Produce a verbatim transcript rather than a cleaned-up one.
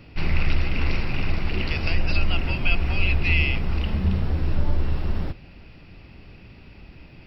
Και θα ήθελα να πω με απόλυτη